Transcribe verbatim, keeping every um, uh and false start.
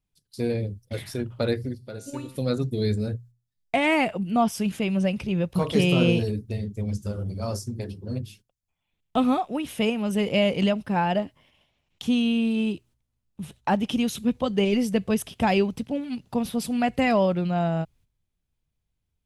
Você, acho que você parece, parece que você Muito. gostou mais do dois, né? É, nossa, o Infamous é incrível, Qual que é a história porque dele? Tem, tem uma história legal assim, que é diferente? aham, o Infamous, é- é- ele é um cara que adquiriu superpoderes depois que caiu, tipo um, como se fosse um meteoro na,